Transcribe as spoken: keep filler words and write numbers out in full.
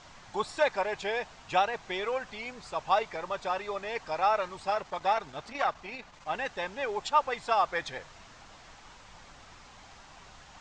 ગુસ્સે કરે છે જ્યારે પેરોલ ટીમ સફાઈ કર્મચારીઓને કરાર અનુસાર પગાર નથી આપતી અને તેમને ઓછા પૈસા આપે છે.